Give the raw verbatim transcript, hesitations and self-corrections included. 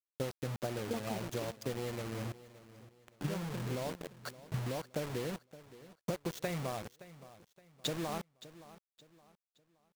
तो सिंपल हो गया, आप जॉब के लिए ले लो, ब्लॉक ब्लॉक कर दे। पर कुछ टाइम बाद जब लास्ट